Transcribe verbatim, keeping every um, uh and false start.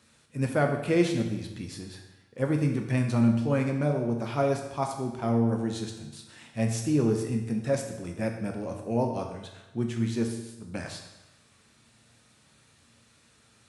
In the fabrication of these pieces, everything depends on employing a metal with the highest possible power of resistance, and steel is incontestably that metal of all others which resists the best.